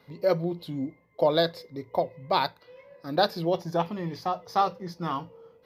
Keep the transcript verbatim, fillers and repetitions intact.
be able to collect the cup back. And that is what is happening in the south, southeast now.